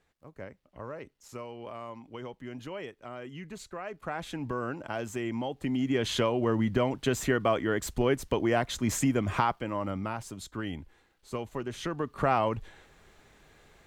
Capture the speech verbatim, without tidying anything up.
Okay. All right. So um, we hope you enjoy it. Uh, you describe Crash and Burn as a multimedia show where we don't just hear about your exploits, but we actually see them happen on a massive screen. So for the Sherbrooke crowd,